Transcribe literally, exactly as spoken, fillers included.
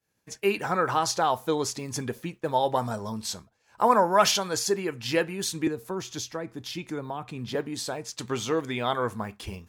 eight hundred hostile Philistines and defeat them all by my lonesome. I want to rush on the city of Jebus and be the first to strike the cheek of the mocking Jebusites to preserve the honor of my king.